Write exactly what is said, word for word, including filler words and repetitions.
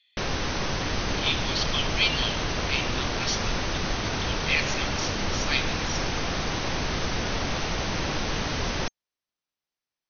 He was a renowned and accustomed to desert's silence.